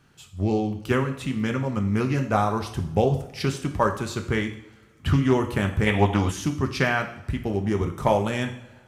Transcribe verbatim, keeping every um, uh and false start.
will guarantee minimum a million dollars to both just to participate to your campaign. We'll do a super chat. People will be able to call in.